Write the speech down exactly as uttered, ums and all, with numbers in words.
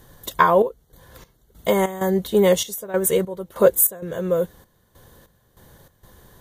out. And, you know, she said I was able to put some emo